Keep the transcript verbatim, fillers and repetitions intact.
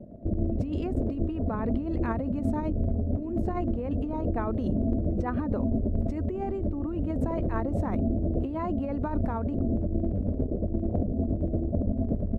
G S D P ᱵᱟᱨᱜᱮᱞ ᱟᱨᱮ ᱜᱮᱥᱟᱭ ᱯᱩᱱ ᱥᱟᱭ ᱜᱮᱞ ᱮᱭᱟᱭ ᱠᱟᱹᱣᱰᱤ, ᱡᱟᱦᱟᱸ ᱫᱚ ᱡᱟᱹᱛᱤᱭᱟᱹᱨᱤ ᱛᱩᱨᱩᱭ ᱜᱮᱥᱟᱭ ᱟᱨᱮ ᱥᱟᱭ ᱮᱭᱟᱭ ᱜᱮᱞ ᱵᱟᱨ ᱠᱟᱹᱣᱰᱤ